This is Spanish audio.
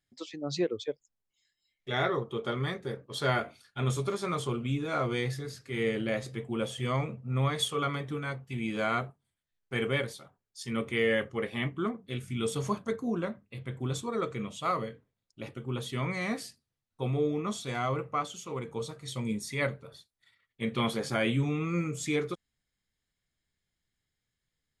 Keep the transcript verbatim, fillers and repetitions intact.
financieros, ¿cierto? Claro, totalmente. O sea, a nosotros se nos olvida a veces que la especulación no es solamente una actividad perversa, sino que, por ejemplo, el filósofo especula, especula sobre lo que no sabe. La especulación es cómo uno se abre paso sobre cosas que son inciertas. Entonces, hay un cierto